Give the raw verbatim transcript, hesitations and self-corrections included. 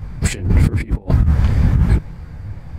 option for people